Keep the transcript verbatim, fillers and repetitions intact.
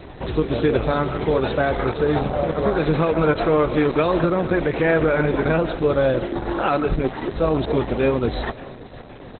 It's good to see the fans before the start of the season. I think they're just hoping to score a few goals. I don't think they care about anything else, but uh, ah, listen, it's, it's always good to do this.